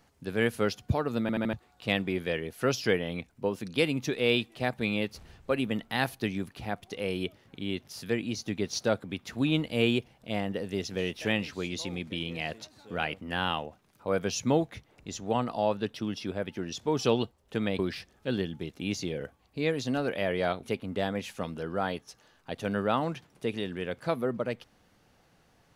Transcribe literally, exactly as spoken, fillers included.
The very first part of the meme can be very frustrating, both getting to A, capping it, but even after you've capped A, it's very easy to get stuck between A and this very trench where you see me being at right now. However, smoke is one of the tools you have at your disposal to make push a little bit easier. Here is another area taking damage from the right. I turn around, take a little bit of cover, but I